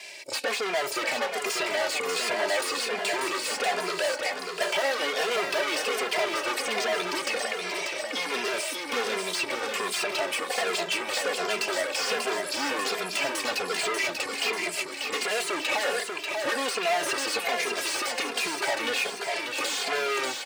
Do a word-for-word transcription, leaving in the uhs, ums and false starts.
Especially not if they come up with the same answer as someone else's intuitive stab in the dark. Apparently, anyone does if they're trying to work things out in detail. Even if building an integral proof sometimes requires a genius-level intellect, several years of intense mental exertion to achieve. It's also tiring. Rigorous analysis is a function of sixty-two cognition. Slow,